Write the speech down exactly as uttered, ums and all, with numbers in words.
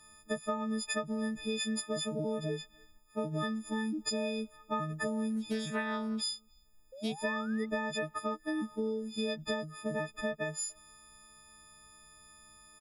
The phone is troubling patients with the borders. For one fine day, on going his rounds, he found the bag of coffin who he had dug for that purpose.